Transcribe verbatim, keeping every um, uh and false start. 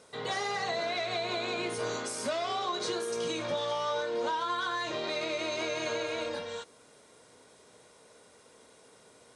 days, so just keep on climbing.